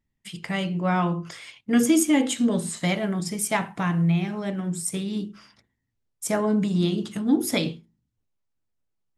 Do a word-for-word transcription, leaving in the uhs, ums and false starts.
Ficar igual. Não sei se é a atmosfera, não sei se é a panela, não sei se é o ambiente, eu não sei.